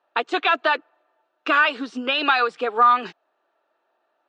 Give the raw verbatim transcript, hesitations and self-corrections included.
I took out that guy whose name I always get wrong.